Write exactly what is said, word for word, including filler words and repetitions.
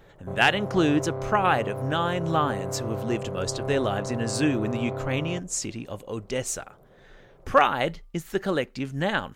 And that includes a pride of nine lions who have lived most of their lives in a zoo in the Ukrainian city of Odessa. Pride is the collective noun.